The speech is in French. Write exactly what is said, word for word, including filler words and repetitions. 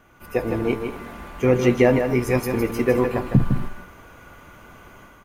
Terminé, George Egan exerce le métier d'avocat.